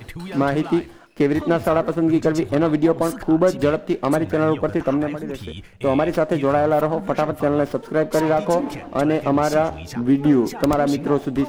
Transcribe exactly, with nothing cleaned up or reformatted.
માહિતી કેવી રીતના શાળા પસંદગી કરવી એનો વિડીયો પણ ખૂબ જ ઝડપથી અમારી ચેનલ ઉપરથી તમને મળી રહેશે. તો અમારી સાથે જોડાયેલા રહો, ફટાફટ ચેનલને સબસ્ક્રાઇબ કરી રાખો અને અમારા વિડીયો તમારા મિત્રો સુધી